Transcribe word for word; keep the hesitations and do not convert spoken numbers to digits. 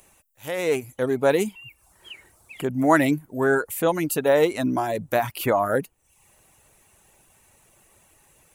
Hey everybody, good morning. We're filming today in my backyard.